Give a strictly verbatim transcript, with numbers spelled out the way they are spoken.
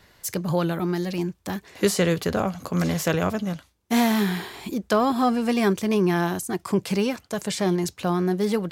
ska behålla dem eller inte. Hur ser det ut idag? Kommer ni sälja av en del? Eh, idag har vi väl egentligen inga såna konkreta försäljningsplaner. Vi gjorde